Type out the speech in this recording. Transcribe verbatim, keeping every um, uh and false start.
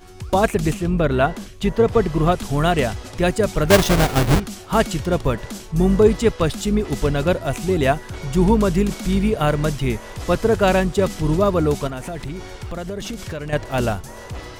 पाच डिसेंबरला चित्रपटगृहात होणाऱ्या त्याच्या प्रदर्शनाआधी हा चित्रपट मुंबईचे पश्चिमी उपनगर असलेल्या जुहूमधील पीव्हीआरमध्ये पत्रकारांच्या पूर्वावलोकनासाठी प्रदर्शित करण्यात आला.